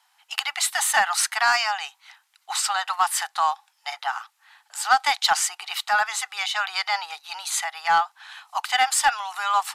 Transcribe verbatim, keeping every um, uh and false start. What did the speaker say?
I kdybyste se rozkrájeli, usledovat se to nedá. Zlaté časy, kdy v televizi běžel jeden jediný seriál, o kterém se mluvilo v